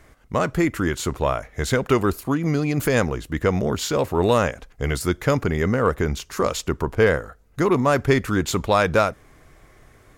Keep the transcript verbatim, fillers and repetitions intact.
My Patriot Supply has helped over three million families become more self-reliant and is the company Americans trust to prepare. Go to my patriot supply dot com.